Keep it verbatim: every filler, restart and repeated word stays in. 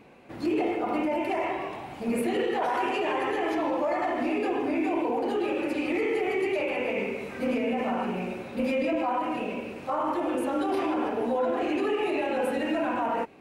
இல்லை அப்படி கிடைக்க நீங்க சிறுத்தை அடக்கி அடுத்த நிமிஷம் உங்க குழந்தை மீண்டும் மீண்டும் உங்க உடுதுணியை பிடிச்சி இழுத்து இழுத்து கேட்க கேள்வி நீங்க என்ன பாத்தீங்க, நீங்க எதையோ பாத்துருக்கீங்க, பார்த்துட்டு உங்களுக்கு சந்தோஷமா இருக்கு. உங்க உடம்புல இதுவரைக்கும் இல்லாத சிறுத்தை நான் பார்த்தேன்.